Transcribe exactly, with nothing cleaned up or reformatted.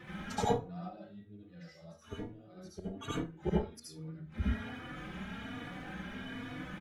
kommunaler Ebene mehr schwarz-grüne als rote Koalitionen.